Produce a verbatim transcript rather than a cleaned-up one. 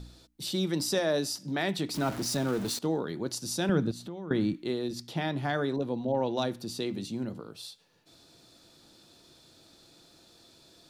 she even says magic's not the center of the story. What's the center of the story is, can Harry live a moral life to save his universe?